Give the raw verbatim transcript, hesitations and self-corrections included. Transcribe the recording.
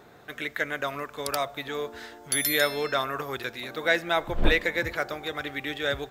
Click करना download को और आपकी जो वीडियो है वो डाउनलोड हो जाती है। तो गाइज़ मैं आपको प्ले करके दिखाता हूँ कि हमारी वीडियो जो है वो